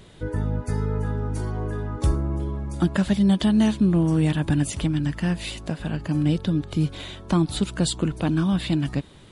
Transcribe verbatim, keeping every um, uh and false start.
Ankafaliana trany ary no iarabanantsika manakavy tafaraka aminay eto amin'ity tantsoroka sy kolompanao amin'ny fianakaviana.